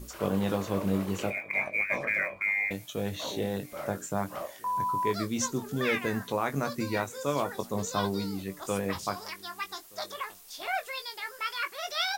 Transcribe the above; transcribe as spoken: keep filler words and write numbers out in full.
skoro nerozhodné, ide sa čo ešte tak sa ako keby vystupňuje ten tlak na tých jazdcov a potom sa uvidí, že kto je fakt